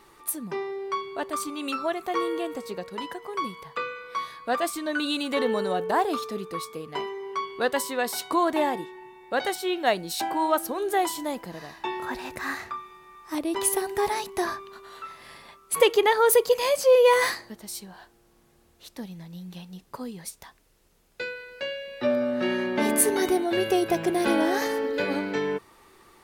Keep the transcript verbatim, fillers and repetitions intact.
つも私に見惚れた人間たちが取り囲んでいた。私の右に出る者は誰一人としていない。私は思考であり、私以外に思考は存在しないからだ。これがアレキサンドライト。素敵な宝石ね、ジーヤ。私は一人の人間に恋をした。いつまでも見ていたくなるわ。